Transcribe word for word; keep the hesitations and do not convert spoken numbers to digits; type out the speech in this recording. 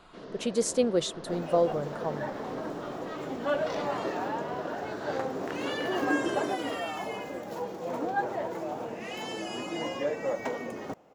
but she distinguished between vulgar and common.